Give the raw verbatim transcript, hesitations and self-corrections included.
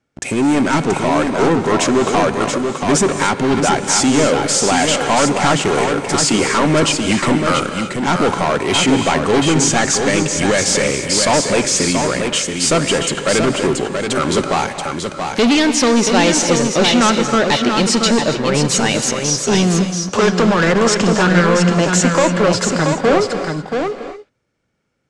Titanium Apple Card or virtual card number. Visit apple.co slash card calculator to see how much you can earn. Apple Card issued by Goldman Sachs Bank U S A, Salt Lake City branch. Subject to credit approval. Terms apply. Terms apply. Vivian Solis-Weiss is an oceanographer at the Institute of Marine Sciences in Puerto Morelos, Quintana Roo, Mexico, close to Cancun.